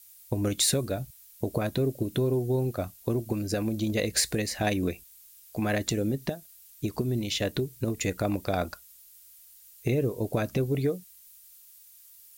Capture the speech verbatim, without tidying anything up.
Omuri Kisoga okwata oruguuto oru rwonka orukugumizamu Jinja Express Highway kumara kilomita ikumi n'ishatu n'obucweka mukaaga. Reero okwate buryo